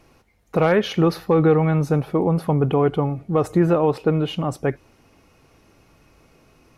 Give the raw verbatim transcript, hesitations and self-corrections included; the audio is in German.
Drei Schlussfolgerungen sind für uns von Bedeutung, was diese ausländischen Aspekte